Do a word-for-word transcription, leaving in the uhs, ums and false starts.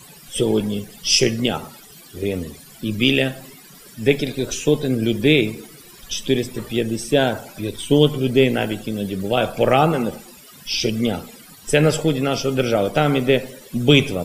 сьогодні щодня гине. І біля декількох сотень людей, чотириста п'ятдесят - п'ятсот людей навіть іноді буває, поранених щодня. Це на сході нашої держави. Там іде битва.